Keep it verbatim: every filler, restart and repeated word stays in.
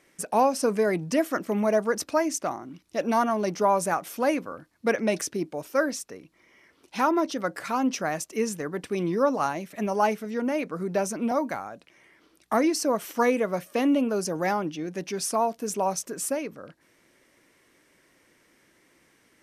It's also very different from whatever it's placed on. It not only draws out flavor, but it makes people thirsty. How much of a contrast is there between your life and the life of your neighbor who doesn't know God? Are you so afraid of offending those around you that your salt has lost its savor?